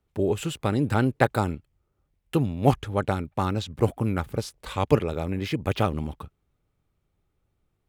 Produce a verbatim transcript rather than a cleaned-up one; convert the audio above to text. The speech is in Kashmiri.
بہٕ اوسُس پنٕنۍ دند ٹکان تہٕ مۄٹھ وٹان پانس برٛونٛہہ کُن نفرس تھاپٕر لگاونہٕ نش بچاونہٕ مۄکھٕ